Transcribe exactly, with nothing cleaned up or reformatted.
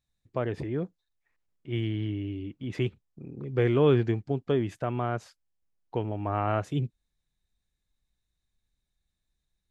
parecido. Y, y sí, verlo desde un punto de vista más, como más